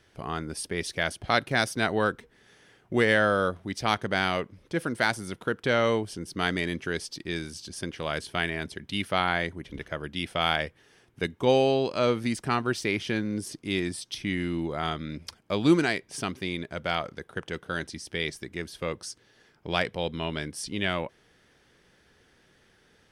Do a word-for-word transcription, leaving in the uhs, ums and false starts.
on the Spacecast Podcast Network, where we talk about different facets of crypto. Since my main interest is decentralized finance or DeFi, we tend to cover DeFi. The goal of these conversations is to um, illuminate something about the cryptocurrency space that gives folks light bulb moments. You know,